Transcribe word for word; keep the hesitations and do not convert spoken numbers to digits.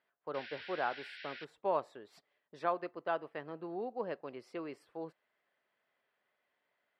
Foram perfurados tantos poços. Já o deputado Fernando Hugo reconheceu o esforço